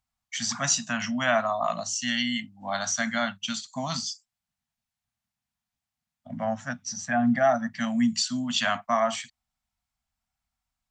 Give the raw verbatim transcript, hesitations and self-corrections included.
Je sais pas si tu as joué à la à la série ou à la saga Just Cause? Ah bah, en fait, c'est un gars avec un wingsuit et un parachute.